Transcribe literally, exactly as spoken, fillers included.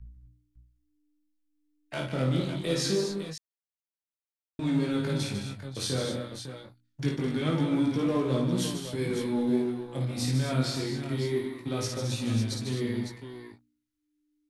Ah, para mí eso es muy buena canción. O sea, de pronto en algún momento lo hablamos, pero a mí se me hace que las canciones que